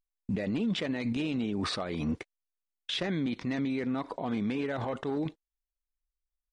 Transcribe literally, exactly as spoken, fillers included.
de nincsenek géniuszaink. Semmit nem írnak, ami mélyreható,